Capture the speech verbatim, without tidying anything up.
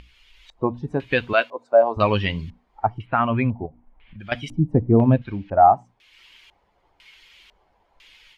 sto třicet pět let od svého založení a chystá novinku. dva tisíce kilometrů tras,